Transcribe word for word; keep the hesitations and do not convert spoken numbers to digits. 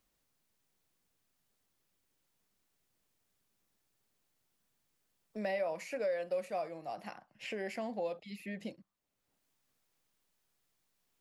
没有，是个人都需要用到它，是生活必需品。